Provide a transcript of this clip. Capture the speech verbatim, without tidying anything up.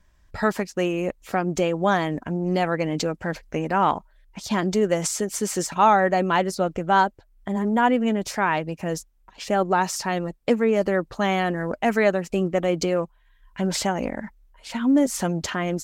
perfectly from day one. I'm never going to do it perfectly at all. I can't do this. Since this is hard, I might as well give up. And I'm not even going to try because I failed last time with every other plan or every other thing that I do. I'm a failure. I found that sometimes